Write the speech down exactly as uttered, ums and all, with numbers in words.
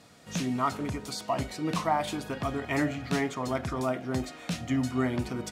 So you're not going to get the spikes and the crashes that other energy drinks or electrolyte drinks do bring to the